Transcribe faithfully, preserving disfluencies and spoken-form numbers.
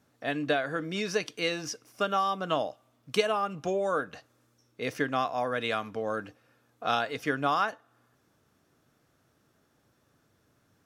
And uh, her music is phenomenal. Get on board if you're not already on board. Uh, if you're not,